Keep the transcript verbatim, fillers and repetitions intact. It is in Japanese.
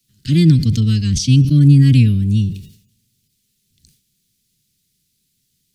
彼の言葉が信仰になるように。